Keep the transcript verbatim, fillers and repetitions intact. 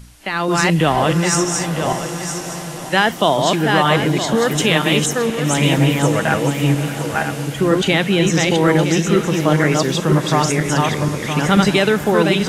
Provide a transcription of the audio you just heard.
Thousand dollars. That fall, she would ride in the Tour of Champions in Miami, Florida. The Tour of Champions is for an elite group of fundraisers from across the country. We come together for a week